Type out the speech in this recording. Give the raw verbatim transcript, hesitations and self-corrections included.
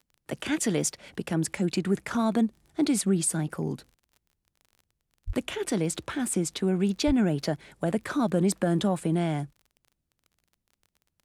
The catalyst becomes coated with carbon and is recycled. The catalyst passes to a regenerator where the carbon is burnt off in air.